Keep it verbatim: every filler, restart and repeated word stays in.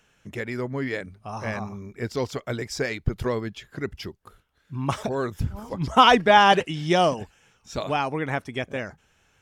Querido, muy bien. Uh-huh. And it's also Alexei Petrovich Khripchuk. My, my bad, yo. So, wow, we're going to have to get there.